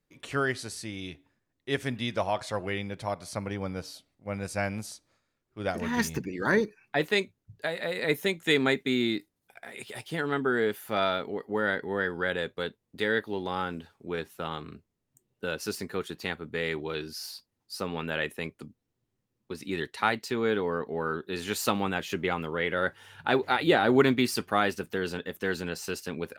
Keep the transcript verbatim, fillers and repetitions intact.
curious to see if indeed the Hawks are waiting to talk to somebody when this when this ends. Who that it would has be. to be, right? I think I, I, I think they might be. I, I can't remember if uh, where I, where I read it, but Derek Lalonde with um, the assistant coach at Tampa Bay was someone that I think the, was either tied to it or or is just someone that should be on the radar. I, I yeah, I wouldn't be surprised if there's an if there's an assistant with